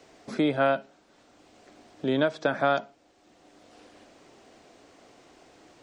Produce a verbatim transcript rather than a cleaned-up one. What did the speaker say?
فيها لنفتح